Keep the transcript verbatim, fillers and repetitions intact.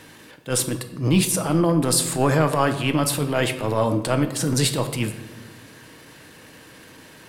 das mit nichts anderem, das vorher war, jemals vergleichbar war. Und damit ist an sich auch die